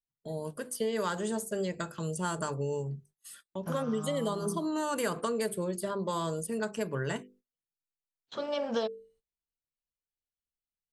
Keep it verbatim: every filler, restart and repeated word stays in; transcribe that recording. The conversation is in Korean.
어, 그치. 와주셨으니까 감사하다고. 어, 그럼 유진이 너는 아, 선물이 어떤 게 좋을지 한번 생각해 볼래? 손님들